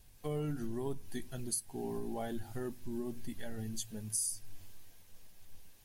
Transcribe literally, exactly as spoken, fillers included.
Earl wrote the underscore while Herb wrote the arrangements.